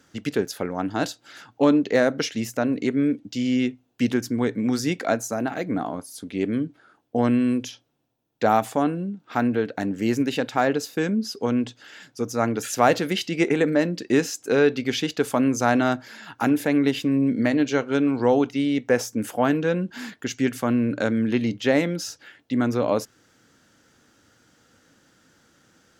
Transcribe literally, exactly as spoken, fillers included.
die Beatles verloren hat. Und er beschließt dann eben, die Beatles-Musik als seine eigene auszugeben. Und davon handelt ein wesentlicher Teil des Films. Und sozusagen das zweite wichtige Element ist äh, die Geschichte von seiner anfänglichen Managerin, Roadie, besten Freundin, gespielt von ähm, Lily James, die man so aus